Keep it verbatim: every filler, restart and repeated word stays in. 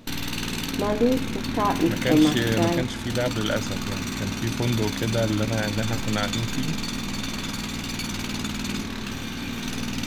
معلش الشعب ما كانش ما كانش في لعب للاسف يعني. كان في فندق كده اللي انا اللي احنا كنا قاعدين فيه،